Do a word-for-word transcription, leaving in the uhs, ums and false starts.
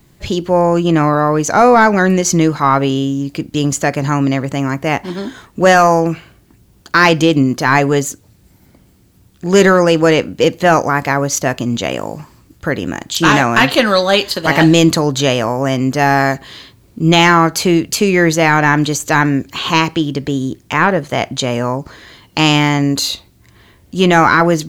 People, you know, are always, oh, I learned this new hobby, you could, being stuck at home and everything like that. Mm-hmm. Well, I didn't. I was literally what it, it felt like I was stuck in jail, pretty much. You I, know, I can relate to that. Like a mental jail. And uh, now, two two years out, I'm just, I'm happy to be out of that jail. And, you know, I was